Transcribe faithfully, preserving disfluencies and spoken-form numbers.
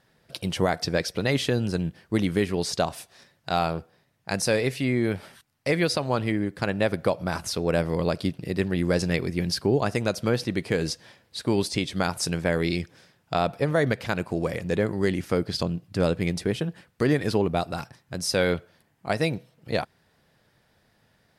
interactive explanations and really visual stuff. Uh, and so if you if you're someone who kind of never got maths or whatever, or like you, it didn't really resonate with you in school, I think that's mostly because schools teach maths in a very uh, in a very mechanical way, and they don't really focus on developing intuition. Brilliant is all about that. And so I think, yeah.